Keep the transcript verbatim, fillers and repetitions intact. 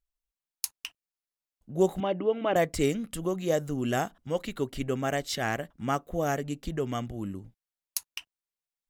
Guok maduong' marateng' tugo gi adhula mokiko kido marachar, makwar gi kido mambulu.